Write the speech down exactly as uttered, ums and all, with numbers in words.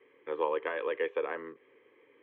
as well. Like I like I said, I'm